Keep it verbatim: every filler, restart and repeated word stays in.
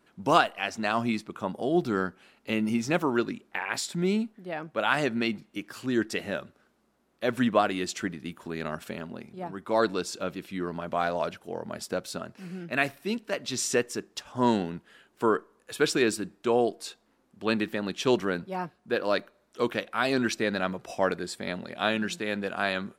But as now he's become older, and he's never really asked me, yeah. but I have made it clear to him, everybody is treated equally in our family, yeah. regardless of if you are my biological or my stepson. Mm-hmm. And I think that just sets a tone for, especially as adult blended family children, yeah. that like, okay, I understand that I'm a part of this family. I understand that I am